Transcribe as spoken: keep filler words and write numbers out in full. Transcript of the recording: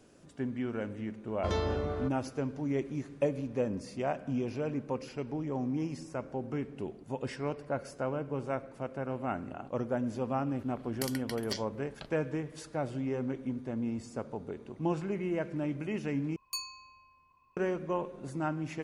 z tym biurem wirtualnym. Następuje ich ewidencja i jeżeli potrzebują miejsca pobytu w ośrodkach stałego zakwaterowania organizowanych na poziomie wojewody, wtedy wskazujemy im te miejsca pobytu. Możliwie jak najbliżej miejsca, którego z nami się